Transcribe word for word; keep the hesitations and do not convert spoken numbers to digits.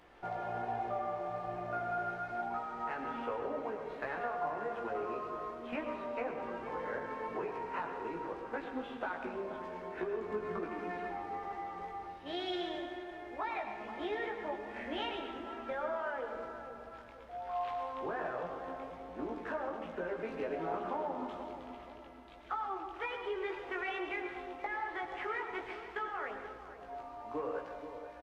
And so, with Santa on his way, kids everywhere wait happily for Christmas stockings filled with goodies. Gee, what a beautiful, pretty story. Well, you cubs better be getting on home. Oh, thank you, Mister Ranger. That was a terrific story. Good.